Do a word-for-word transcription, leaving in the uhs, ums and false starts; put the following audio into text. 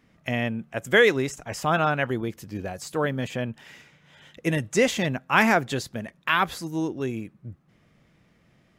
And at the very least, I sign on every week to do that story mission. In addition, I have just been absolutely